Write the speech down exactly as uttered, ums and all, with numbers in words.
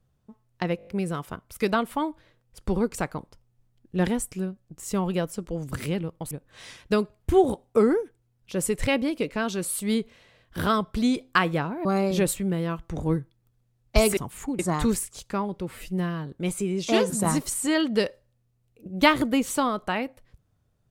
avec mes enfants. Parce que dans le fond, c'est pour eux que ça compte. Le reste, là, si on regarde ça pour vrai, là, on se... Donc, pour eux, je sais très bien que quand je suis remplie ailleurs, ouais. je suis meilleure pour eux. Ils s'en foutent. C'est tout ce qui compte au final. Mais c'est juste exact. difficile de garder ça en tête